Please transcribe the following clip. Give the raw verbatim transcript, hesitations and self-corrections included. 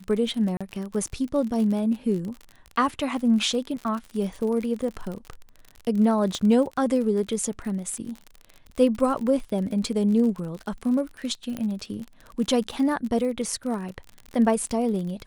British America was peopled by men who, after having shaken off the authority of the Pope, acknowledged no other religious supremacy. They brought with them into the New World a form of Christianity which I cannot better describe than by styling it